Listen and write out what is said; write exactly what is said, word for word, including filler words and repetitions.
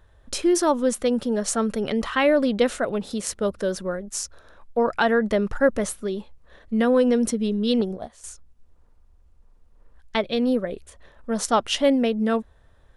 Tuzov was thinking of something entirely different when he spoke those words, or uttered them purposely, knowing them to be meaningless. At any rate, Rostopchin made no